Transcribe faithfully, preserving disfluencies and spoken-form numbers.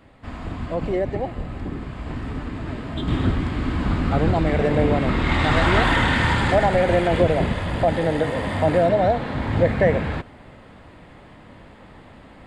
Oke, lihat coba. Ada nama yang ada mana? Nama dia? Oh, nama yang ada nama ada. Continental, continental mana? Vector.